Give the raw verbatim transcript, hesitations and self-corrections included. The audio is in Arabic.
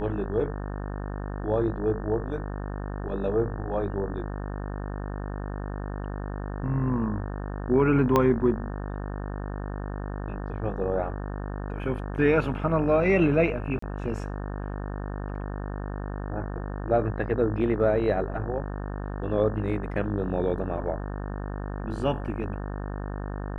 وورلد ويب، وايد ويب وورلد، ولا ويب وايد وورلد؟ امم وورلد وايد ويب. انت شاطر أهو يا عم. شفت يا سبحان الله، هي اللي لايقه فيهم اساسا. لا ده انت كده تجيلي بقى ايه على القهوة ونقعد ايه نكمل الموضوع ده مع بعض. بالظبط كده.